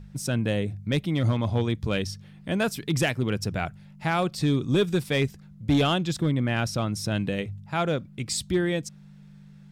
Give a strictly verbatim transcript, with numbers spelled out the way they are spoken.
Sunday, making your home a holy place. And that's exactly what it's about. How to live the faith beyond just going to Mass on Sunday, how to experience